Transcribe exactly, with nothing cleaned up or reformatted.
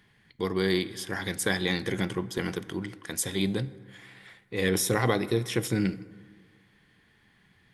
باور الصراحة كان سهل، يعني دراج اند دروب زي ما انت بتقول كان سهل جدا. آه، بس الصراحة بعد كده اكتشفت ان